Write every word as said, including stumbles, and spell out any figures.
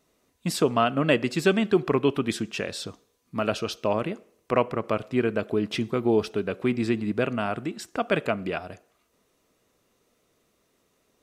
Insomma, non è decisamente un prodotto di successo, ma la sua storia, proprio a partire da quel cinque agosto e da quei disegni di Bernardi, sta per cambiare.